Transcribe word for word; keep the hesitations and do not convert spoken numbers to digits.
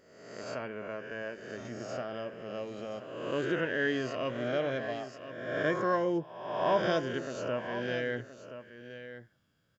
excited about that. That you can sign up for those uh, those different areas of metal hip hop. They throw all kinds of different stuff in there.